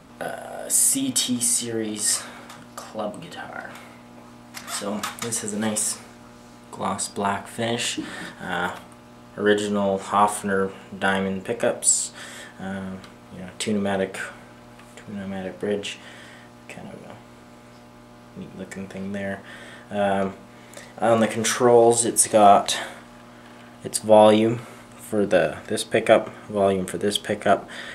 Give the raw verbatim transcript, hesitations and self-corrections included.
uh, C T series club guitar. So this has a nice gloss black finish, uh, original Hofner diamond pickups, uh, you know, two pneumatic, two pneumatic bridge, kind of a neat looking thing there. Um, on the controls, it's got its volume for the this pickup, volume for this pickup,